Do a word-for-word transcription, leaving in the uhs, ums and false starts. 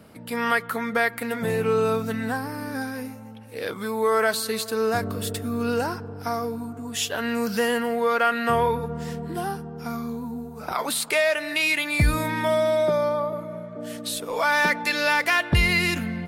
You might come back in the middle of the night. Every word I say still echoes too loud. Wish I knew then what I know now. I was scared of needing you more, so I acted like I did.